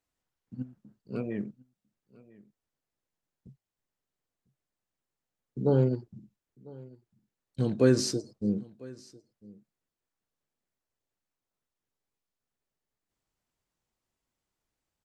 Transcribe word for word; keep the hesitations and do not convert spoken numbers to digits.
Hum, Não, não penso assim.